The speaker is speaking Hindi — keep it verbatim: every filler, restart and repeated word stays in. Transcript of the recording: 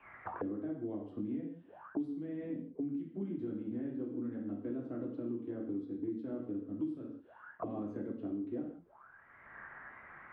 बेटा वो आप सुनिए, उसमें उनकी पूरी जर्नी है, जब उन्होंने अपना पहला स्टार्टअप चालू किया, फिर उसे बेचा, फिर अपना दूसरा सेटअप चालू किया।